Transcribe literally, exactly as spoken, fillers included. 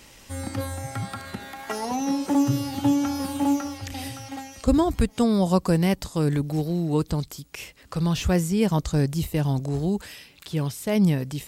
Comment peut-on reconnaître le gourou authentique ? Comment choisir entre différents gourous qui enseignent différentes